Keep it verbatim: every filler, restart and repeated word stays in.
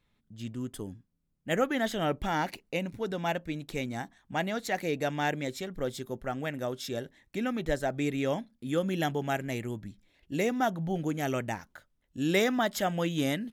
ji duto. Nairobi National Park en puodho mar piny Kenya mane ochak e higa mar mia achiel prochiko prang'wen gauchiel, kilomitas abiriyo yo milambo mar Nairobi. Lee mag bungu nyalo dak. Lee machamo yien